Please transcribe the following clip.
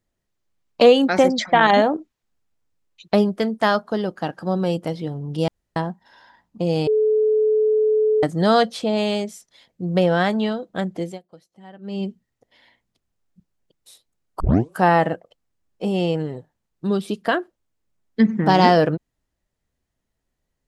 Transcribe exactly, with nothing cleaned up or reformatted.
He ¿Has hecho algo? intentado, he intentado colocar como meditación guiada las noches, me baño antes de acostarme, colocar em, música para Ujú. dormir